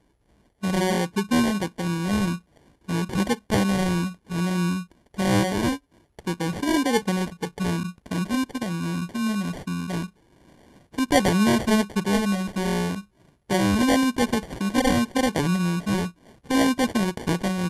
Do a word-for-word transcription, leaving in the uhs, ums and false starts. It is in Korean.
나라의 비판을 받다는 분석자는 많은 대화 그리고 사람들이 보내지 못한 그런 상처가 있는 청년이었습니다. 한때 만나서 기도하면서 또 하나님께서 주신 사랑을 살아나누면서 하나님께서 이 가정을